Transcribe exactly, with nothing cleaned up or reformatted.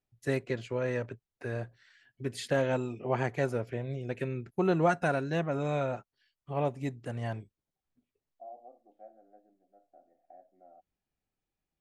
بتذاكر شوية، بت بتشتغل وهكذا، فاهمني؟ لكن كل الوقت على اللعبة ده غلط جدا يعني. اه برضه فعلا لازم نمتع بين حياتنا